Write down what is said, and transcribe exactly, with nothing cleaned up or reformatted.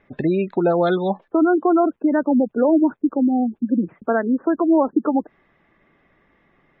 matrícula o algo? Sonó en color que era como plomo, así como gris. Para mí fue como así como